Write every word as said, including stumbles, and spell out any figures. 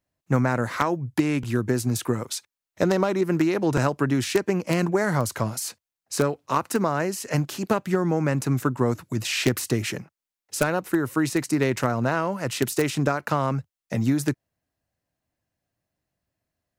no matter how big your business grows. And they might even be able to help reduce shipping and warehouse costs. So optimize and keep up your momentum for growth with ShipStation. Sign up for your free sixty-day trial now at ShipStation dot com and use the